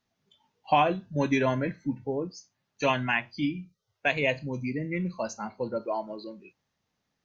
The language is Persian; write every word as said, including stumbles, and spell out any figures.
حال مدیرعامل فودهولز، جان مکی و هیئت مدیره نمی‌خواستند خود را به آمازون بگویند.